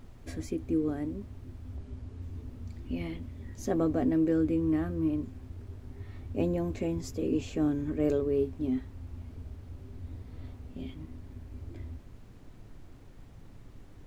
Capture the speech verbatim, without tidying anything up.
Sa City one. Yan. Sa baba ng building namin. Yan yung train station, railway niya. Yan.